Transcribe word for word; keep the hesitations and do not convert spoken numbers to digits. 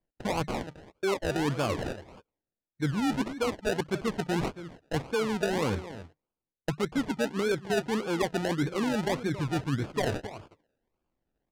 partial, or adult. The views expressed by the participants are solely their own. A participant may have taken or recommended any investment position discussed,